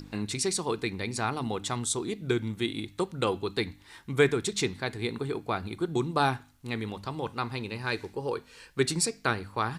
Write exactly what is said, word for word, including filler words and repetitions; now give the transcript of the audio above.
Chính sách xã hội tỉnh đánh giá là một trong số ít đơn vị top đầu của tỉnh về tổ chức triển khai thực hiện có hiệu quả nghị quyết bốn mươi ba ngày mười một tháng một năm hai nghìn không trăm hai mươi hai của Quốc hội về chính sách tài khóa